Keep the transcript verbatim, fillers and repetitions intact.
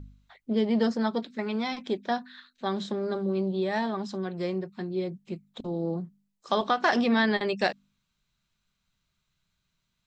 Jadi dosen aku tuh pengennya kita langsung nemuin dia, langsung ngerjain depan dia gitu. Kalau kakak gimana nih kak?